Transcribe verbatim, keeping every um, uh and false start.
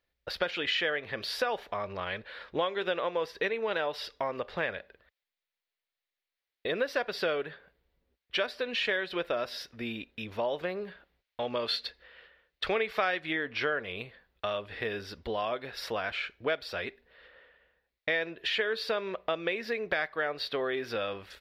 especially sharing himself online, longer than almost anyone else on the planet. In this episode, Justin shares with us the evolving, almost twenty-five-year journey of his blog slash website, and shares some amazing background stories of